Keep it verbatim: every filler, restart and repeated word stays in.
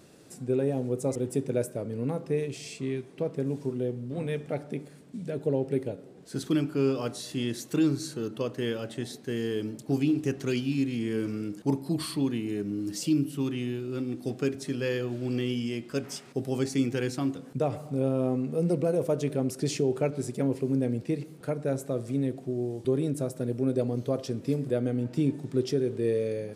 De la ea am învățat rețetele astea minunate și toate lucrurile bune, practic, de acolo au plecat. Să spunem că ați strâns toate aceste cuvinte, trăiri, urcușuri, simțuri în coperțile unei cărți. O poveste interesantă. Da. Întâmplarea face că am scris și eu o carte, se cheamă Flămând de amintiri. Cartea asta vine cu dorința asta nebună de a mă întoarce în timp, de a-mi aminti cu plăcere de